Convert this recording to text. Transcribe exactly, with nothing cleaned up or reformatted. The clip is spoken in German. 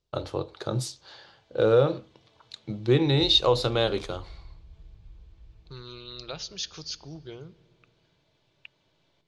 antworten kannst. Äh, bin ich aus Amerika? Hm, lass mich kurz googeln.